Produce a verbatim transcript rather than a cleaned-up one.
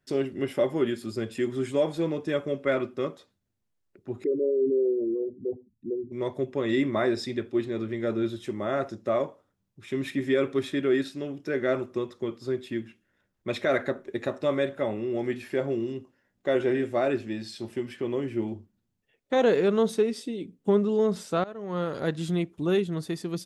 São os meus favoritos, os antigos. Os novos eu não tenho acompanhado tanto, porque eu não, não, não, não, não- não acompanhei mais, assim, depois, né, do Vingadores Ultimato e tal. Os filmes que vieram posterior a isso não entregaram tanto quanto os antigos. Mas, cara, Cap- Capitão América um, Homem de Ferro um, cara, eu já vi várias vezes. São filmes que eu não enjoo. Cara, eu não sei se quando lançaram a, a Disney Plus, não sei se você